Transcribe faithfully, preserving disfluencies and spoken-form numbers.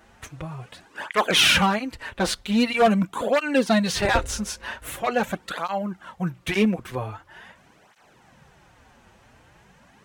offenbart. Doch es scheint, dass Gideon im Grunde seines Herzens voller Vertrauen und Demut war.